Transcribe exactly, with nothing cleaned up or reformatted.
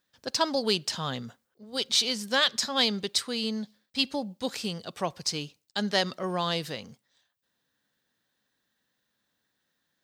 the tumbleweed time, which is that time between people booking a property and them arriving.